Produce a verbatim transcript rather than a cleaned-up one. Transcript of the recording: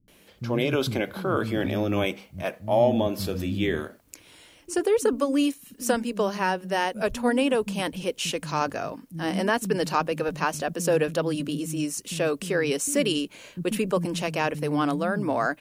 Tornadoes can occur here in Illinois at all months of the year. So there's a belief some people have that a tornado can't hit Chicago. Uh, and that's been the topic of a past episode of W B E Z's show Curious City, which people can check out if they want to learn more.